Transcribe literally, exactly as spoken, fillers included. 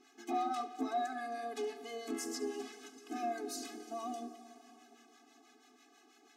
A word if it's too personal.